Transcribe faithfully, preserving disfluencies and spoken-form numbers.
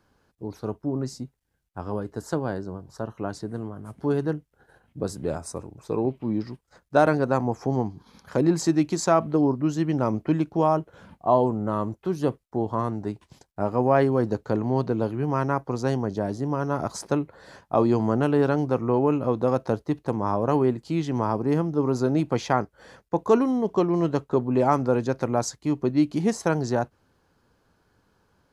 ورسره پوه نسي هغه وایي ته څه وایې زه وایم سر خلاصېدل معنا پوهېدل بس بیا سره ورسره وپوهېږو دارنګه دا مفهوم هم خلیل صدیقي صاحب د اردو ژبې نامتو لیکوال او نامتو ژبپوهان دی هغه وایي وایي د کلمو د لغوي معنا پر ځای مجازي معنا اخیستل او یو منلی رنګ درلول او دغه ترتیب ته محاوره ویل کېږي محاورې هم د ورځنۍ په شان په کلونو کلونو د قبول عام درجه ترلاسه کوي په دې کې هېڅ رنګ زیات